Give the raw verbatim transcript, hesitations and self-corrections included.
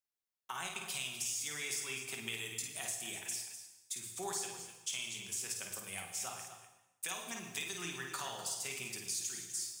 I became seriously committed to S D S, to forcibly changing the system from the outside. Feldman vividly recalls taking to the streets,